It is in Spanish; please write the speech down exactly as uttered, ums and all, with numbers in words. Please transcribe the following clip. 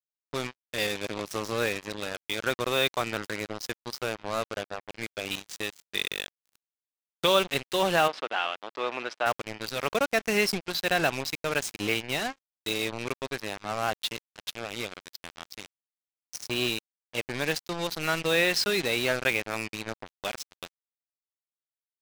Fue eh, vergonzoso de decirle. Yo recuerdo de cuando el reggaetón se puso de moda por acá por mi país, este, todo, el- en todos lados sonaba, ¿no? Todo el mundo estaba poniendo eso. Recuerdo que antes de eso incluso era la música brasileña de un grupo que se llamaba H, H Bahía, creo que se llamaba, sí. Sí, eh, primero estuvo sonando eso y de ahí el reggaetón vino con fuerza.